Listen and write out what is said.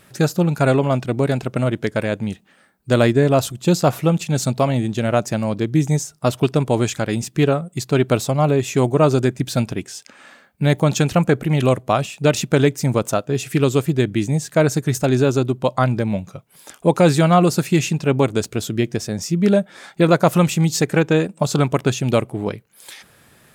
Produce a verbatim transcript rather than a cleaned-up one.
Podcastul în care luăm la întrebări antreprenorii pe care îi admiri. De la idee la succes aflăm cine sunt oamenii din generația nouă de business, ascultăm povești care inspiră, istorii personale și o groază de tips and tricks. Ne concentrăm pe primii lor pași, dar și pe lecții învățate și filozofii de business care se cristalizează după ani de muncă. Ocazional o să fie și întrebări despre subiecte sensibile, iar dacă aflăm și mici secrete, o să le împărtășim doar cu voi.